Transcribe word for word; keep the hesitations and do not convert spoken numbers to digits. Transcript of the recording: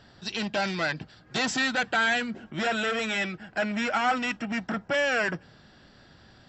Internment. This is the time we are living in, and we all need to be prepared